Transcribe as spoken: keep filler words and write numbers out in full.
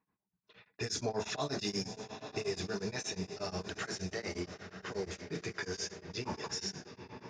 This morphology is reminiscent of the present-day Propithecus genus.